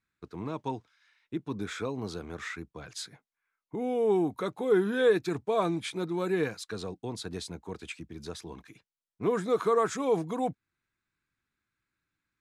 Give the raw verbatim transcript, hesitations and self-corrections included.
потом на пол и подышал на замерзшие пальцы. «У, какой ветер, паныч, на дворе!» — сказал он, садясь на корточки перед заслонкой. «Нужно хорошо в группу